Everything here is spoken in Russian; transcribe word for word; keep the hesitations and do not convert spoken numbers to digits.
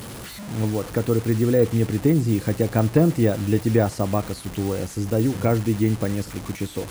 вот, который предъявляет мне претензии, хотя контент я для тебя, собака сутулая, создаю каждый день по несколько часов.